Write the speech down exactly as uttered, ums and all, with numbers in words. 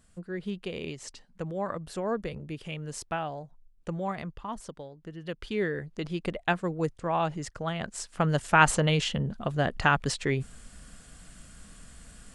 longer he gazed, the more absorbing became the spell, the more impossible did it appear that he could ever withdraw his glance from the fascination of that tapestry.